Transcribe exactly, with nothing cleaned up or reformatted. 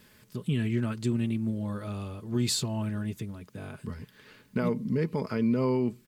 you know, you're not doing any more uh, resawing or anything like that. Right. Now, Maple, I know